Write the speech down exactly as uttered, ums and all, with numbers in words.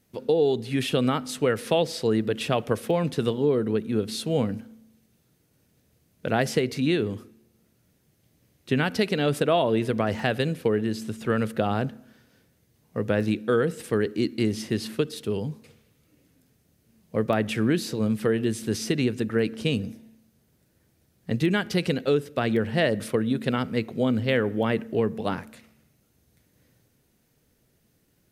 Of old, you shall not swear falsely, but shall perform to the Lord what you have sworn. But I say to you, do not take an oath at all, either by heaven, for it is the throne of God, or by the earth, for it is his footstool, or by Jerusalem, for it is the city of the great king. And do not take an oath by your head, for you cannot make one hair white or black.